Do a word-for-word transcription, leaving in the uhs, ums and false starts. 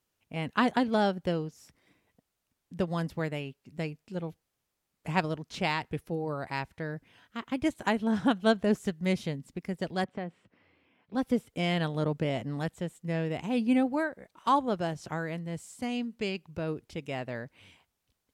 And I, I love those, the ones where they, they little have a little chat before or after. I, I just, I love, love those submissions because it lets us, lets us in a little bit and lets us know that, hey, you know, we're, all of us are in this same big boat together.